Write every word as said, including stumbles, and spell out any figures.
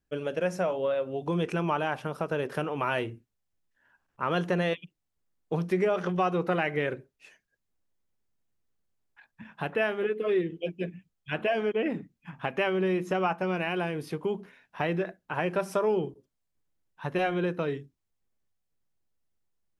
في المدرسة و- وجم يتلموا عليا عشان خاطر يتخانقوا معايا. عملت انا ايه؟ قمت جاي واخد بعض وطالع جاري. هتعمل ايه طيب انت؟ هتعمل ايه؟ هتعمل ايه؟ سبع تمن عيال هيمسكوك، هيد... هيكسروك. هتعمل ايه طيب؟